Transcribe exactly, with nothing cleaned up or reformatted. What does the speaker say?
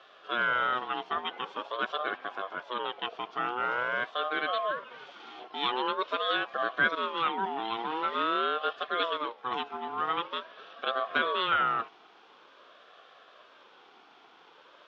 organizando cosas y haciendo representaciones que se echan haciendo erotismo. Y a mí me gustaría, como padre de alumno y alumna de este colegio, por ejemplo, muy nuevamente, preguntarle a